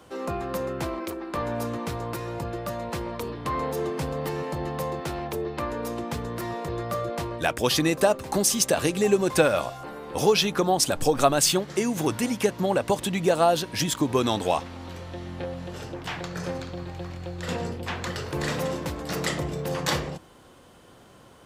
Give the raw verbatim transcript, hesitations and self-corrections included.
La prochaine étape consiste à régler le moteur. Roger commence la programmation et ouvre délicatement la porte du garage jusqu'au bon endroit.